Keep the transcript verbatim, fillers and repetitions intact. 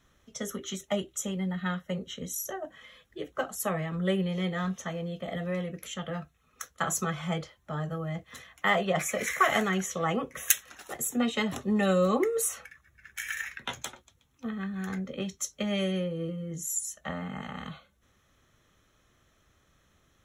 which is eighteen and a half inches. So you've got, sorry, I'm leaning in, aren't I? And you're getting a really big shadow. That's my head, by the way. Uh, yes, yeah, so it's quite a nice length. Let's measure gnomes. And it is uh,